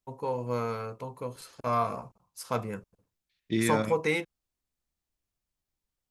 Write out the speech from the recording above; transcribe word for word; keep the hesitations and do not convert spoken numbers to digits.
ton corps, euh, ton corps sera, sera bien. Et Sans euh, protéines,